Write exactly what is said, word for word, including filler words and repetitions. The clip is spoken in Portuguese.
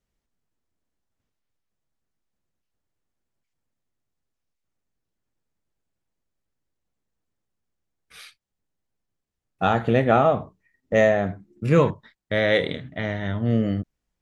Ah, que legal. É, viu? É, é um